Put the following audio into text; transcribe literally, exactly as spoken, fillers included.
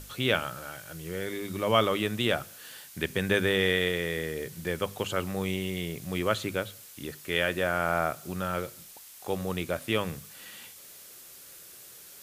A nivel global hoy en día depende de, de dos cosas muy, muy básicas, y es que haya una comunicación